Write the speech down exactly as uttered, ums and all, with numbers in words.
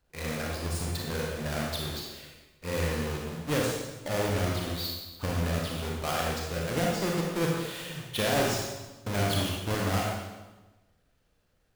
and I was listening to the announcers, and yes, all announcers, home announcers are biased, but I gotta say that the Jazz announcers were not